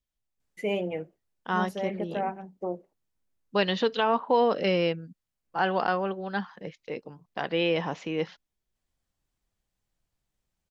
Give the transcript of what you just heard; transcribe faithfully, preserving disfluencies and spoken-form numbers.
Diseño. No Ah, sé qué en qué lindo. trabajas tú. Bueno, yo trabajo, eh, algo, hago algunas este, como tareas así de